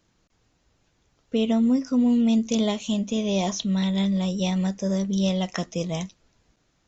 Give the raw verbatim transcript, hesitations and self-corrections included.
Pero muy comúnmente la gente de Asmara la llama todavía la catedral.